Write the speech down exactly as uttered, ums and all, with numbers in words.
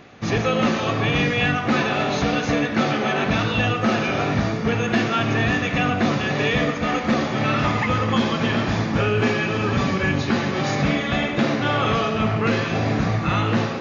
She's a little baby and a winner. Should have seen it coming when I got a little brighter. With an M I ten in California, day was gonna come when I was gonna mourn you. The little loaded she was stealing another breath.